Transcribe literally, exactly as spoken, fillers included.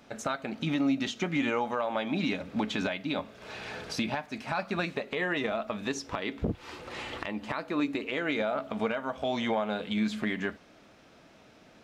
It's not going to evenly distribute it over all my media, which is ideal. So you have to calculate the area of this pipe and calculate the area of whatever hole you want to use for your drip.